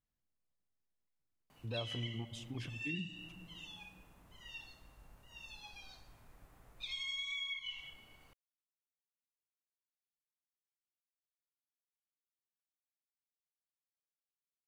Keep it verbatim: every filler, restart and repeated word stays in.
ده في المشاهدين.